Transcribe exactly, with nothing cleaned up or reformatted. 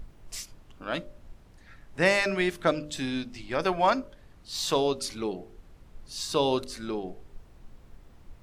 All right. Then we've come to the other one, Swords Law. Swords Law.